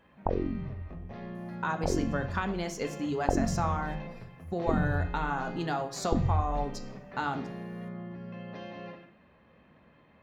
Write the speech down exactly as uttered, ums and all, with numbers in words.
Obviously, for communists, it's the U S S R. For, uh, you know, so-called um,